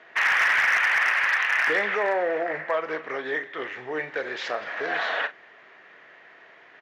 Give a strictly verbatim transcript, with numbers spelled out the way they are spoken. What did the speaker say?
Tengo un par de proyectos muy interesantes